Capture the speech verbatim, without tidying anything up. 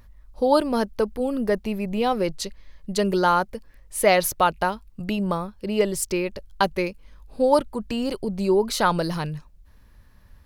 ਹੋਰ ਮਹੱਤਵਪੂਰਨ ਗਤੀਵਿਧੀਆਂ ਵਿੱਚ ਜੰਗਲਾਤ, ਸੈਰ ਸਪਾਟਾ, ਬੀਮਾ, ਰੀਅਲ ਅਸਟੇਟ ਅਤੇ ਹੋਰ ਕੁਟੀਰ ਉਦਯੋਗ ਸ਼ਾਮਲ ਹਨ।